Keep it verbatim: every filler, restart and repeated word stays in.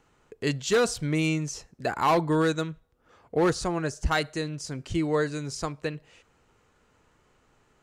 It just means the algorithm or someone has typed in some keywords into something.